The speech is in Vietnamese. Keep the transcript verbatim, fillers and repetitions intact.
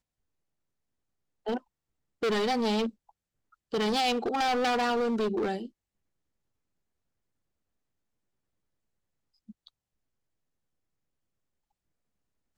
Đấy, từ đấy là nhà em từ đấy nhà em cũng lao lao đao luôn vì vụ đấy.